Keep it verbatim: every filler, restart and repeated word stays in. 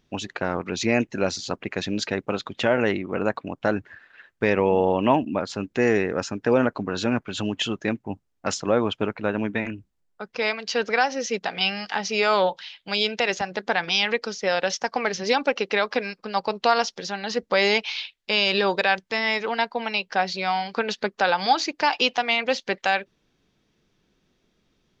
música reciente, las aplicaciones que hay para escucharla y verla como tal. Pero no, bastante, bastante buena la conversación, aprecio mucho su tiempo. Hasta luego, espero que la haya muy bien. Ok, muchas gracias y también ha sido muy interesante para mí, enriquecedora esta conversación, porque creo que n- no con todas las personas se puede eh, lograr tener una comunicación con respecto a la música y también respetar